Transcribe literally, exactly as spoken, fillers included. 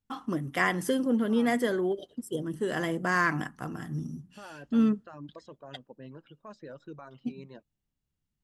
เหมือนกันซึ่งคุณโทนี่น่าจะรู้ว่าข้อเสียมันคืออะไรบ้างอะประมาณนี้ถ้าอืมตามตามประสบการณ์ของผมเองก็คือข้อเสียก็คือบางทีเนี่ย